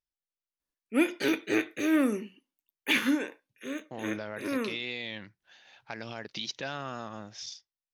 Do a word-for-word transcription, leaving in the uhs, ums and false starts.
Oh, la verdad que a los artistas